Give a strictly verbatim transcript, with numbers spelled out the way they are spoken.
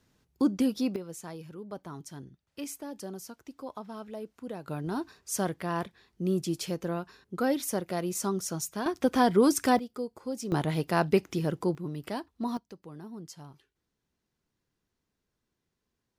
उद्योगी व्यवसायीहरू बताउँछन्। यस्ता जनशक्तिको अभावलाई पूरा गर्न सरकार, निजी क्षेत्र, गैर सरकारी संघ संस्था तथा रोजगारीको खोजीमा रहेका व्यक्तिहरूको भूमिका महत्त्वपूर्ण हुन्छ।